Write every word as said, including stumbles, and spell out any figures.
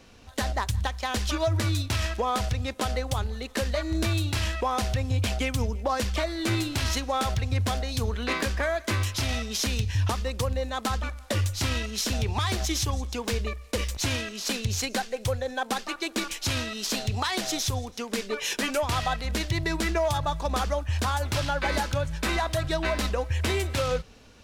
That doctor can't cure it. Want fling it on the one little Lenny. Want fling it, get rude boy Kelly. She want fling it on the youth little Kirky. She, she, have the gun in her body. She, she, mind she shoot you with it. She, she, she got the gun in her body. She, she, mind she shoot you with it. We know how about the baby, we know how about come around. All gonna riot girls, we a beg you hold it down. Mean girl.